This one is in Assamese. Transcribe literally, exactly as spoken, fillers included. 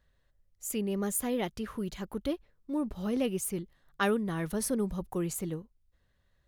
চিনেমা চাই ৰাতি শুই থাকোঁতে মোৰ ভয় লাগিছিল আৰু নাৰ্ভাছ অনুভৱ কৰিছিলোঁ।